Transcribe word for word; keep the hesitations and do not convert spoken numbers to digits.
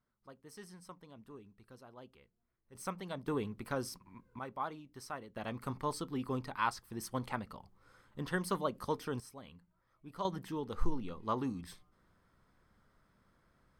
Like, this isn't something I'm doing because I like it. It's something I'm doing because my body decided that I'm compulsively going to ask for this one chemical. In terms of, like, culture and slang, we call the jewel the Julio, La Luz.